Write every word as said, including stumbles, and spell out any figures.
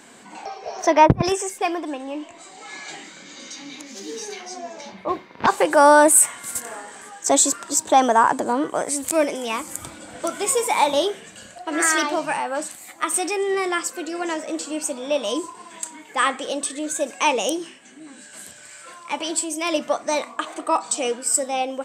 So guys, at least it's the same with the minion. Oh, off it goes. So she's just playing with that at the moment. But she's throwing it in the air. But this is Ellie. I'm going to sleepover arrows. I said in the last video when I was introducing Lily that I'd be introducing Ellie. I'd be introducing Ellie, but then I forgot to. So then